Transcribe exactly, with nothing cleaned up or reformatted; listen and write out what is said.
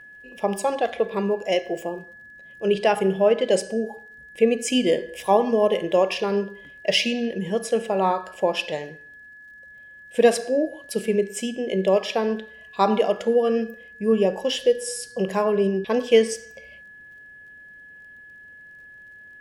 vom Zonta-Club Hamburg-Elbufer und ich darf Ihnen heute das Buch Femizide, Frauenmorde in Deutschland, erschienen im Hirzel Verlag, vorstellen. Für das Buch zu Femiziden in Deutschland haben die Autoren Julia Kruschwitz und Caroline Hanches